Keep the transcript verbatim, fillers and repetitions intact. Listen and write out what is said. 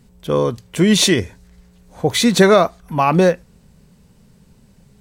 저 주희 씨, 혹시 제가 마음에